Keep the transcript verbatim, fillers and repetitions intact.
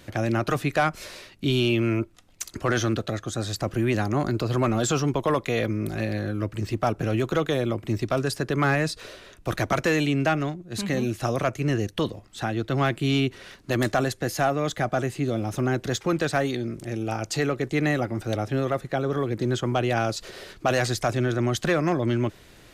la cadena trófica y por eso, entre otras cosas, está prohibida, ¿no? Entonces, bueno, eso es un poco lo que eh, lo principal, pero yo creo que lo principal de este tema es, porque aparte del lindano, es uh-huh. que el Zadorra tiene de todo. O sea, yo tengo aquí de metales pesados que ha aparecido en la zona de Tres Puentes. Hay, en la H lo que tiene, la Confederación Hidrográfica del Ebro lo que tiene son varias, varias estaciones de muestreo, ¿no? Lo mismo